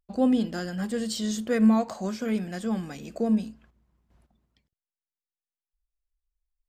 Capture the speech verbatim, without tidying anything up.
过敏的人，他就是其实是对猫口水里面的这种酶过敏。